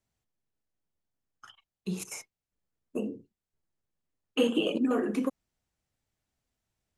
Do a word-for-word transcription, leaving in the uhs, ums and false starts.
Y sí, es que no, tipo,